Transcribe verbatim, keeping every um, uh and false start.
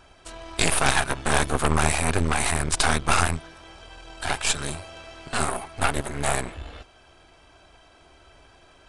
If I had a bag over my head and my hands tied behind... Actually, no, not even then.